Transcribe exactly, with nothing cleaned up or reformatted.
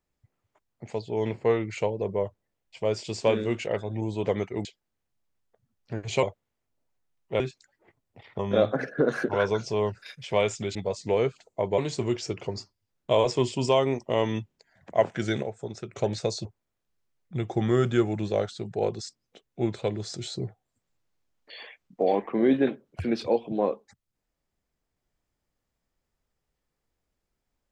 einfach so eine Folge geschaut, aber ich weiß nicht, das war halt Mhm. wirklich einfach nur so, damit irgendwie ich schaue ehrlich. Ja. Ähm, aber sonst so, ich weiß nicht, was läuft, aber auch nicht so wirklich Sitcoms. Aber was würdest du sagen, ähm, abgesehen auch von Sitcoms, hast du eine Komödie, wo du sagst, so, boah, das ist ultra lustig so? Boah, Komödien finde ich auch immer